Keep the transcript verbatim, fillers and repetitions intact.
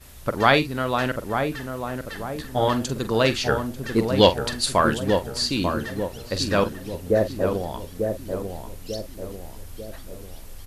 But right in our liner, but right in our liner, but right onto the glacier, onto the it glacier, looked, as far as one could see, as though it get along, get along, get along.